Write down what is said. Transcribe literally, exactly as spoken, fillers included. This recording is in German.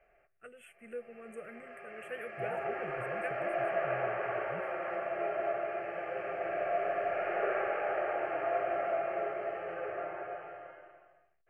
alle Spiele, wo man so angehen kann. Wahrscheinlich auch Breath of the